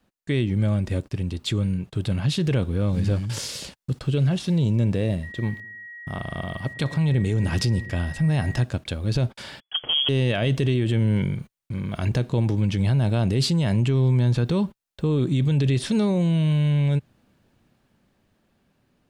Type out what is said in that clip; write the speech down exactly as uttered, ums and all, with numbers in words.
꽤 유명한 대학들은 이제 지원 도전하시더라고요. 그래서 음. 뭐 도전할 수는 있는데 좀 어, 합격 확률이 매우 낮으니까 상당히 안타깝죠. 그래서 아이들이 요즘 음, 안타까운 부분 중에 하나가 내신이 안 좋으면서도 또 이분들이 수능은